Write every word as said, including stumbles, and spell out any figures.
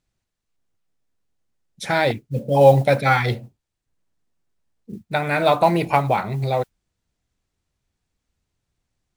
ใช่เปิดโปงกระจายดังนั้นเราต้องมีความหวังเรา